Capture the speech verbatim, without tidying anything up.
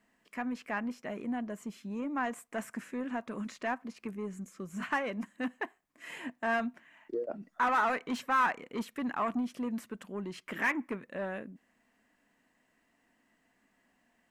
Ich kann mich gar nicht erinnern, dass ich jemals das Gefühl hatte, unsterblich gewesen zu sein. ähm, ja. Aber ich war, ich bin auch nicht lebensbedrohlich krank. Äh,